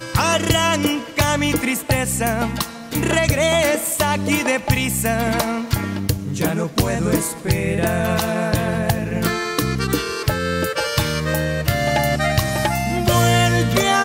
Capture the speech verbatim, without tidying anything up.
Arranca mi tristeza, regresa aquí deprisa, ya no puedo esperar.